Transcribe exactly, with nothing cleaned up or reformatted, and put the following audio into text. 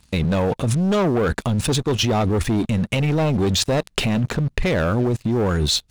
I know of no work on physical geography in any language that can compare with yours.